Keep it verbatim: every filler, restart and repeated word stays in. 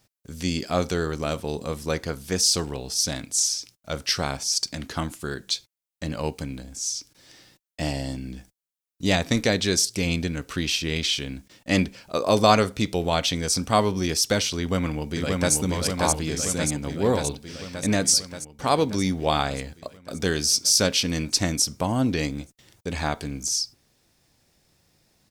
the other level of like a visceral sense of trust and comfort and openness. And yeah, I think I just gained an appreciation. And a, a lot of people watching this, and probably especially women, will be like, women that's the most like, obvious like, thing in the world. Like, and that's probably why there's such an intense bonding that happens